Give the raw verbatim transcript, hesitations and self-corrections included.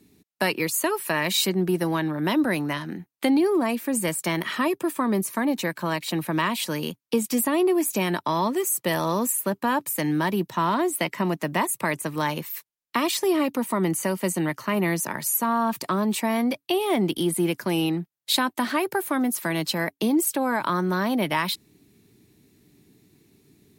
But your sofa shouldn't be the one remembering them. The new life-resistant, high-performance furniture collection from Ashley is designed to withstand all the spills, slip-ups, and muddy paws that come with the best parts of life. Ashley high-performance sofas and recliners are soft, on-trend, and easy to clean. Shop the high-performance furniture in-store or online at Ashley.